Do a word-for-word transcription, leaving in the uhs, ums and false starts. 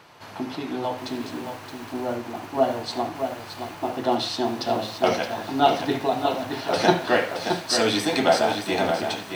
completely locked into, locked into road like rails, like rails, like, like the guys you see on the television. Okay. And that's the big black. Okay. Great. Okay. So as you think about that, you have